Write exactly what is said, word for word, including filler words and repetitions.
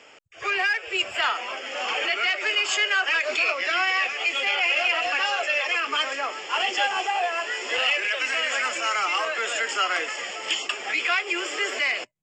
Pullard pizza. The definition of a cake. इसे रहेंगे हम बच्चे. अरे हमारे जाओ. अरे जाओ जाओ यार. Definition of Sara. How twisted Sara is. We can't use this there.